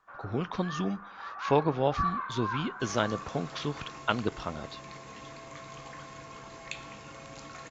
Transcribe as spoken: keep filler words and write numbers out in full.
Alkoholkonsum vorgeworfen sowie seine Prunksucht angeprangert.